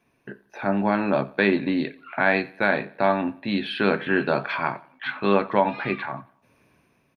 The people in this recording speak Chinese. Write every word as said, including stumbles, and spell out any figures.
参观了贝利埃在当地设置的卡车装配厂。